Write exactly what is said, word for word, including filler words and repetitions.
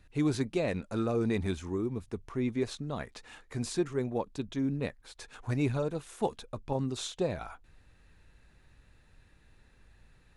He was again alone in his room of the previous night, considering what to do next, when he heard a foot upon the stair.